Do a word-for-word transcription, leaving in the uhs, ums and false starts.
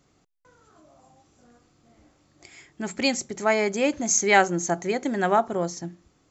ну в принципе твоя деятельность связана с ответами на вопросы